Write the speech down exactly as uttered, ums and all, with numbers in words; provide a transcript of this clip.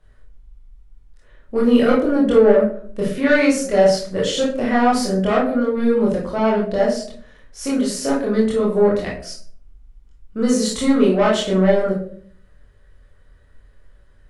When he opened the door, the furious gust that shook the house and darkened the room with a cloud of dust seemed to suck him into a vortex. Missus Toomey watched him round the